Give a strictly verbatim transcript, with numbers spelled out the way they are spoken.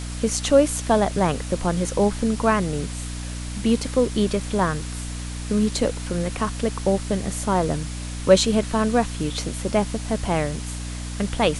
His choice fell at length upon his orphan grandniece, beautiful Edith Lance, whom he took from the Catholic Orphan Asylum, where she had found refuge since the death of her parents, and placed